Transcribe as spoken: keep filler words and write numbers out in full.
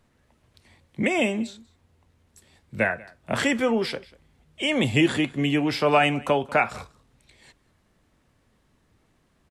It means that Achi Pirusha, Im Hichik mi Yerushalayim kol kach.